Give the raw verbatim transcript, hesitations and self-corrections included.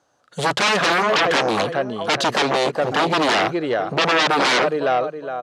जुथाइ हायुं आफादनि आथिखालनि खुंथायगिरिया बनवारीलाल